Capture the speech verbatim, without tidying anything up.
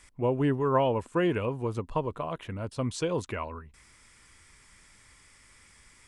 What we were all afraid of was a public auction at some sales gallery.